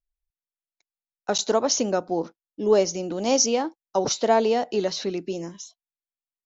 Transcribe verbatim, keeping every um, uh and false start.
Es troba a Singapur, l'oest d'Indonèsia, Austràlia i les Filipines.